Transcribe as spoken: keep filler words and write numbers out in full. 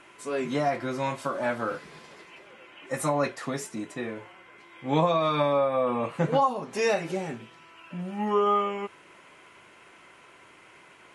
It's like... Yeah, it goes on forever. It's all, like, twisty, too. Whoa! Whoa, do that again. Whoa!